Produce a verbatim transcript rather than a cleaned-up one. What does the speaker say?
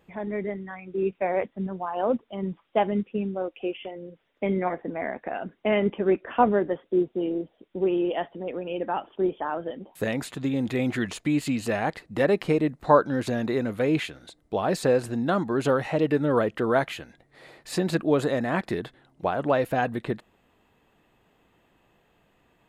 one hundred ninety ferrets in the wild in seventeen locations in North America. And to recover the species, we estimate we need about three thousand. Thanks to the Endangered Species Act, dedicated partners and innovations, Bly says the numbers are headed in the right direction. Since it was enacted, wildlife advocates